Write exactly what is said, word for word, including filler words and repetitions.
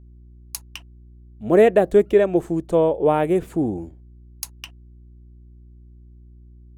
Mũrenda twĩkĩre mũbuto wa gĩbuu.